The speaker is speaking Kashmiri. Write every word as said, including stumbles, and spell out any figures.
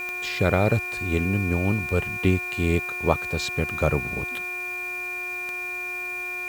شرارتھ ییٚلہ نہٕ میون برتھ ڈے کیک وقتس پیٹھ گرٕ ووت۔